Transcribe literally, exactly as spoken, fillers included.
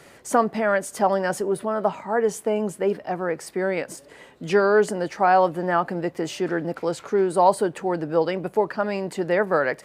Some parents telling us it was one of the hardest things they've ever experienced. Jurors in the trial of the now convicted shooter Nikolas Cruz also toured the building before coming to their verdict.